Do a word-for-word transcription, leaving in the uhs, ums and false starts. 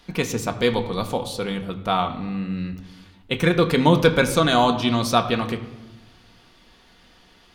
anche se sapevo cosa fossero in realtà, mm, e credo che molte persone oggi non sappiano che